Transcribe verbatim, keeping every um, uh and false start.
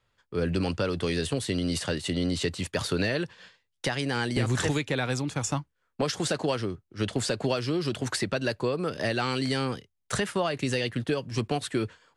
Euh, elle ne demande pas l'autorisation, c'est une, c'est une initiative personnelle. Karine a un lien... Et vous très... trouvez qu'elle a raison de faire ça ? Moi, je trouve ça courageux. Je trouve ça courageux, je trouve que c'est pas de la com. Elle a un lien très fort avec les agriculteurs. Je pense que